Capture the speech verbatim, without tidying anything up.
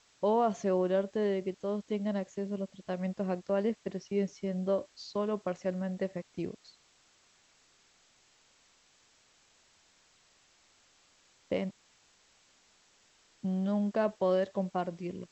o asegurarte de que todos tengan acceso a los tratamientos actuales, pero siguen siendo solo parcialmente efectivos. Ten- Nunca poder compartirlo.